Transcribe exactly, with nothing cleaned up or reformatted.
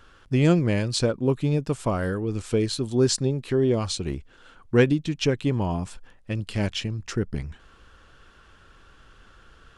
The young man sat looking at the fire with a face of listening curiosity, ready to check him off and catch him tripping.